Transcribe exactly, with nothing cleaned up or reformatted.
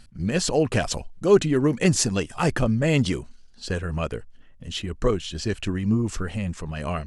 "Miss Oldcastle, go to your room instantly, I command you," said her mother, and she approached as if to remove her hand from my arm.